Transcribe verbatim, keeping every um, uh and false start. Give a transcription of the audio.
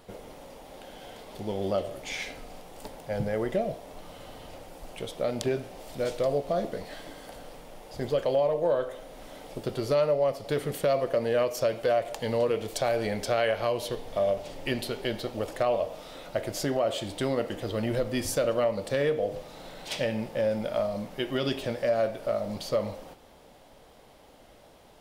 a little leverage. And there we go. Just undid that double piping. Seems like a lot of work, but the designer wants a different fabric on the outside back in order to tie the entire house uh, into, into with color. I can see why she's doing it, because when you have these set around the table, and, and um, it really can add um, some